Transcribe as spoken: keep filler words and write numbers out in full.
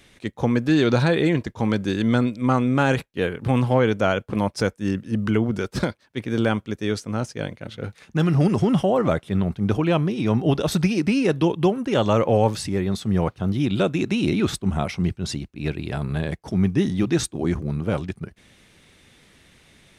komedi, och det här är ju inte komedi, men man märker, hon har ju det där på något sätt i, i blodet, vilket är lämpligt i just den här serien kanske. Nej, men hon, hon har verkligen någonting, det håller jag med om, och alltså det, det är de, de delar av serien som jag kan gilla, det, det är just de här som i princip är ren eh, komedi, och det står ju hon väldigt mycket.